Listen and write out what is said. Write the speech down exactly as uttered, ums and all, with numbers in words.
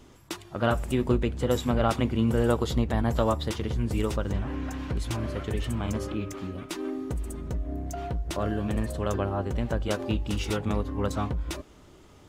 अगर आपकी कोई पिक्चर है उसमें अगर आपने ग्रीन कलर का कुछ नहीं पहना है तो अब आप सैचुरेशन ज़ीरो कर देना। इसमें हमने सैचुरेशन माइनस एट की है और लुमिनेंस थोड़ा बढ़ा देते हैं ताकि आपकी टी शर्ट में वो थोड़ा सा